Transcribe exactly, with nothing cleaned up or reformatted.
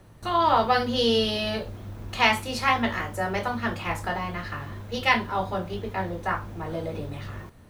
ก็บางทีแคสที่ใช่มันอาจจะไม่ต้องทำแคสก็ได้นะคะพี่กันเอาคนที่พี่กันรู้จักมาเลยเลยดีไหมคะ